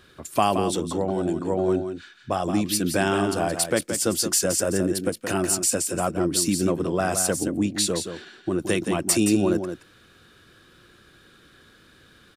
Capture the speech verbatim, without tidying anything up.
Our followers are growing and growing by leaps and bounds. I expected some success. I didn't expect the kind of success that I've been receiving over the last several weeks. So I want to thank my team.